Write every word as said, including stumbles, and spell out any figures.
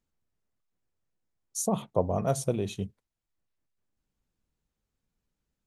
صح طبعا، أسهل إشي.